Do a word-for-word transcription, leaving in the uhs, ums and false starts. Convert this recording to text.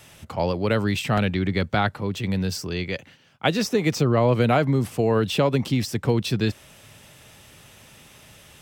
call it whatever he's trying to do to get back coaching in this league. I just think it's irrelevant. I've moved forward. Sheldon Keefe's the coach of this.